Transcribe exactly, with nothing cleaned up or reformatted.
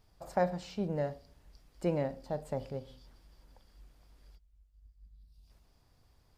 zwei verschiedene Dinge tatsächlich.